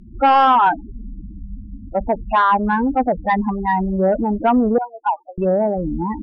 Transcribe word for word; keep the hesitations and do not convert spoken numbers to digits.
ก็ประสบการณ์มั้งประสบการณ์ทำงานเยอะมันก็มีเรื่องต่อไปเยอะอะไรอย่างเงี้ย